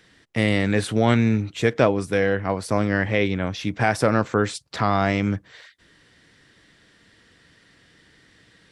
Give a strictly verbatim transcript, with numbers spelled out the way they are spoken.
And this one chick that was there, I was telling her, hey, you know, she passed out on her first time.